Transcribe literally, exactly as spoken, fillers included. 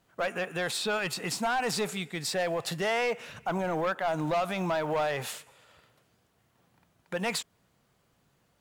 right? They're, they're so, it's, it's not as if you could say, well, today I'm going to work on loving my wife, but next